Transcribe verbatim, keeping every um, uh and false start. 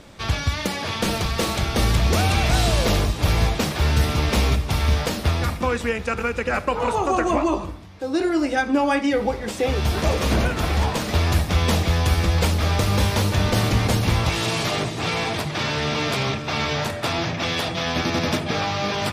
Boys, we ain't done it again. Whoa, whoa, whoa, whoa. I literally have no idea what you're saying.